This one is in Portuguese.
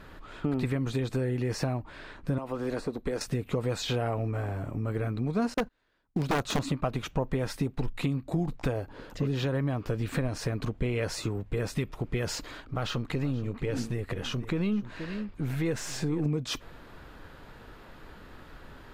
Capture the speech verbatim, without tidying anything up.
Hum. Tivemos desde a eleição da nova liderança do P S D que houvesse já uma, uma grande mudança. Os dados são simpáticos para o P S D porque encurta Sim. ligeiramente a diferença entre o P S e o P S D, porque o P S baixa um bocadinho e o P S D cresce um bocadinho. Vê-se uma disputa